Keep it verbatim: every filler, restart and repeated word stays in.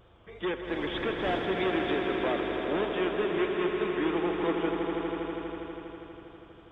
Кептің ішкі тәртіп ережесі бар. Ол жерде мектептің бұйрығы көрсетілген.